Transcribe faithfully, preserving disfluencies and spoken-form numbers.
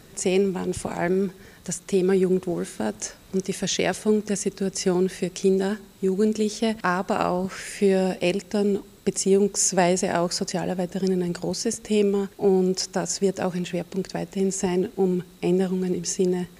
Zehn waren vor allem das Thema Jugendwohlfahrt und die Verschärfung der Situation für Kinder, Jugendliche, aber auch für Eltern beziehungsweise auch Sozialarbeiterinnen ein großes Thema. Und das wird auch ein Schwerpunkt weiterhin sein, um Änderungen im Sinne